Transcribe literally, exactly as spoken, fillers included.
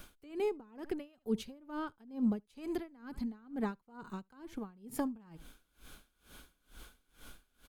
તેને બાળકને ઉછેરવા અને મચ્છેન્દ્રનાથ નામ રાખવા આકાશવાણી સંભળાઈ.